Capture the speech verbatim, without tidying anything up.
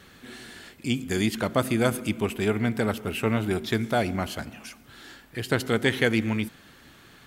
y de discapacidad y posteriormente a las personas de ochenta y más años. Esta estrategia de inmunización